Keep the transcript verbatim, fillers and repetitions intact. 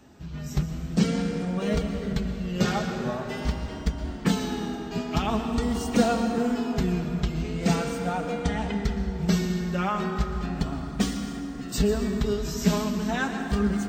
Till the sun had first